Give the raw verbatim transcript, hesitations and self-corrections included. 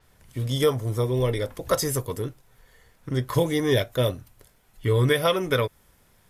유기견 봉사동아리가 똑같이 있었거든. 근데 거기는 약간 연애하는 데라고